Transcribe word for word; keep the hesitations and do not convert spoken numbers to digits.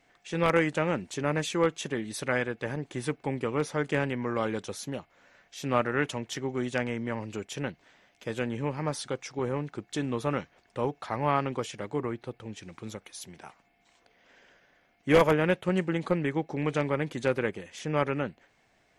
신화르 의장은 지난해 시월 칠일 이스라엘에 대한 기습 공격을 설계한 인물로 알려졌으며 신화르를 정치국 의장에 임명한 조치는 개전 이후 하마스가 추구해온 급진 노선을 더욱 강화하는 것이라고 로이터 통신은 분석했습니다. 이와 관련해 토니 블링컨 미국 국무장관은 기자들에게 신화르는